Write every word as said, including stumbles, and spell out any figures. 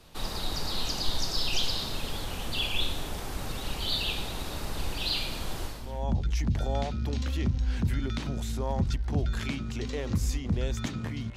Tu prends ton pied, vu le pourcent d'hypocrite, les M C naissent depuis